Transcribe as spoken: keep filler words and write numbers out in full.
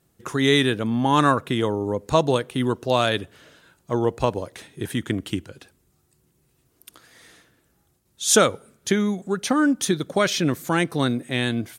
created a monarchy or a republic, he replied, a republic, if you can keep it. So, to return to the question of Franklin and